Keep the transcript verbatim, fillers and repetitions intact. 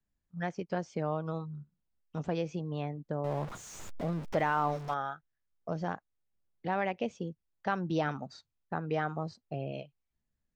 una situación, un, un fallecimiento, un trauma. O sea, la verdad que sí, cambiamos, cambiamos. eh,